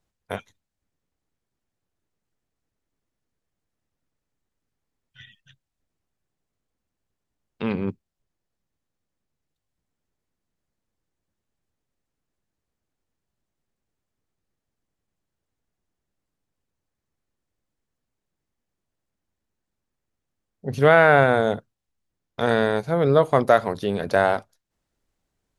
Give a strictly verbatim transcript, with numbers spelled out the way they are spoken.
ครับอืมอืมผมคิดว่าเอ่อถ้าเป็นโลกความตายของจริงอาจจะ